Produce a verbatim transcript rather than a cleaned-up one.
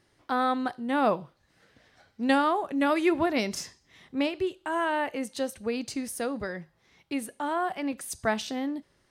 Um, no. No, no, you wouldn't. Maybe uh is just way too sober. Is uh an expression